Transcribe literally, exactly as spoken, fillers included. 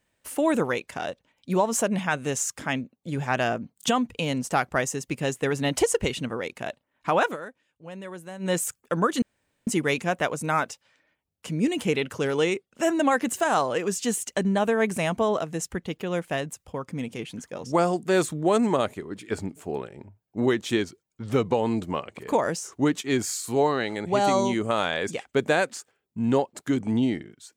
for the rate cut, you all of a sudden had this kind, you had a jump in stock prices because there was an anticipation of a rate cut. However, when there was then this emergency rate cut that was not communicated clearly, then the markets fell. It was just another example of this particular Fed's poor communication skills. Well, there's one market which isn't falling, which is the bond market. Of course. Which is soaring and well, hitting new highs. Yeah. But that's not good news.